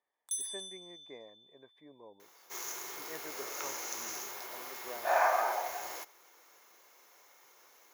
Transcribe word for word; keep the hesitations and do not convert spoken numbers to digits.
Descending again in a few moments, she entered the front room on the ground floor.